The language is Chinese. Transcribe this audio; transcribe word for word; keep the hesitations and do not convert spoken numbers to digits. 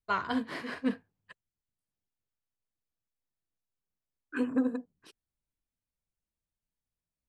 辣。